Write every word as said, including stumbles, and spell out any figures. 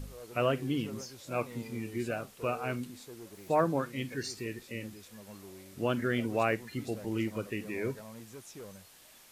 I like memes, and I'll continue to do that, but I'm far more interested in wondering why people believe what they do.